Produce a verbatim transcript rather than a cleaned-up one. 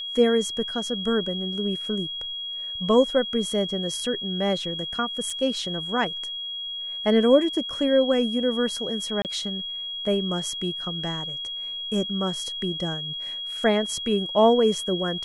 there is Picasso Bourbon and Louis Philippe. Both represent in a certain measure the confiscation of right, and in order to clear away universal insurrection, they must be combated. It must be done, France being always the one